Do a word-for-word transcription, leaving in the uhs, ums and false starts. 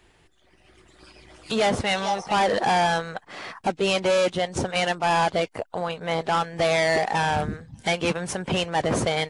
Yes, ma'am. We applied um, a bandage and some antibiotic ointment on there um, and gave him some pain medicine.